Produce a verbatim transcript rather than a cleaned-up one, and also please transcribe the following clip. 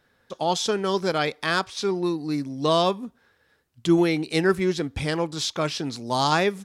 Also know that I absolutely love doing interviews and panel discussions live.